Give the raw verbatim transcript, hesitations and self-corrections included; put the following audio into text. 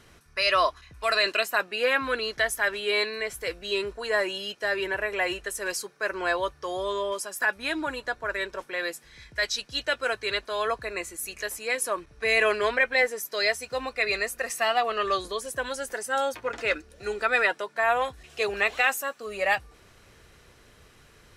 Pero por dentro está bien bonita, está bien, este, bien cuidadita, bien arregladita, se ve súper nuevo todo, o sea, está bien bonita por dentro, plebes. Está chiquita, pero tiene todo lo que necesitas y eso. Pero no, hombre, plebes, estoy así como que bien estresada. Bueno, los dos estamos estresados porque nunca me había tocado que una casa tuviera